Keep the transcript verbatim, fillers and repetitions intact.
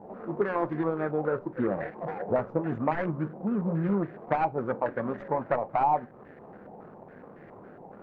O preenche de governador Décio Piana. Já somos mais de quinze mil casas e apartamentos contratados